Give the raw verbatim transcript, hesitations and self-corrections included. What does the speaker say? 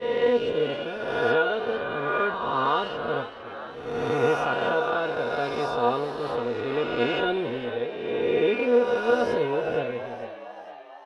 ज़्यादातर हाथ साक्षात्कार करता के सवालों को समझने में परेशानी हुई है, एक तरह सहयोग कर रहे हैं।